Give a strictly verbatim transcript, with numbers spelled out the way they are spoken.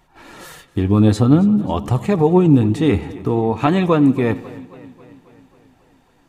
일본에서는 어떻게 보고 있는지, 또 한일 관계